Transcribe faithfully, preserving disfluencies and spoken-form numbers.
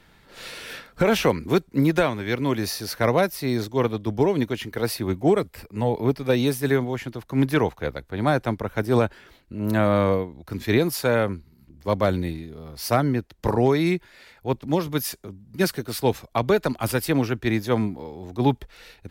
Хорошо. Вы недавно вернулись из Хорватии, из города Дубровник. Очень красивый город, но вы туда ездили, в общем-то, в командировку, я так понимаю. Там проходила э, конференция, глобальный э, саммит ПРОИ. Вот, может быть, несколько слов об этом, а затем уже перейдем вглубь